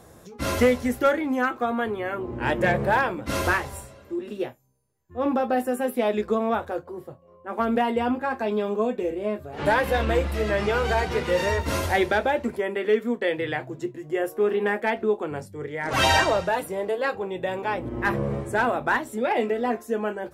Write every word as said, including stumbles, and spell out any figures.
Cheki story ni yako ama ni yangu? Hata kama basi tulia. Ombaba sasa si aligongwa akakufa. Nakwambia aliamka akanyonga dereva. Sasa maiti na nyonga aje dereva. Ai baba tukiendelea hivi utaendelea kujipigia story na kadi uko na story yako. Sawa basi endelea kunidanganya. Ah sawa basi wewe endelea kusema na